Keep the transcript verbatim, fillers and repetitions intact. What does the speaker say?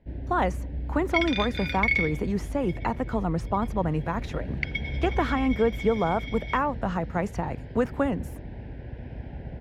Plus, Quince only works with factories that use safe, ethical, and responsible manufacturing. Get the high-end goods you'll love without the high price tag with Quince.